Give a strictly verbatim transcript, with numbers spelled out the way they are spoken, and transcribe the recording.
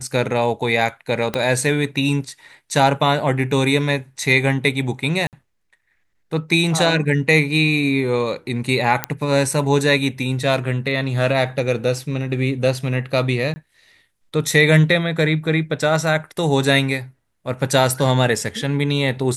कर रहा हो, कोई एक्ट कर रहा हो, तो ऐसे भी तीन चार पांच ऑडिटोरियम में छह घंटे की बुकिंग है। तो तीन चार हाँ घंटे की अ, इनकी एक्ट पर सब हो जाएगी। तीन चार घंटे, यानी हर एक्ट अगर दस मिनट भी दस मिनट का भी है, तो छह घंटे में करीब करीब पचास एक्ट तो हो जाएंगे। और पचास तो हमारे सेक्शन भी नहीं है, तो